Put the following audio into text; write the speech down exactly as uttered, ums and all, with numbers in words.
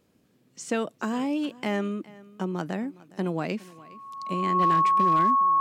So I am a mother and a wife and an entrepreneur.